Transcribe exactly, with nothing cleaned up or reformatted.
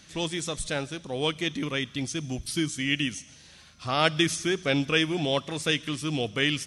explosive substance, provocative writings, books, C Ds, hard disks, pen drive, motorcycles, mobiles,